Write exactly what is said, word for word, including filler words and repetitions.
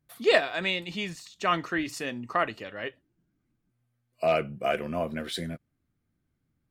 Yeah, I mean, he's John Kreese in Karate Kid, right? Uh, I don't know. I've never seen it.